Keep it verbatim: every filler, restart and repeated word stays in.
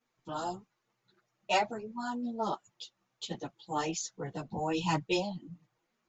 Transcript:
Well, everyone looked to the place where the boy had been.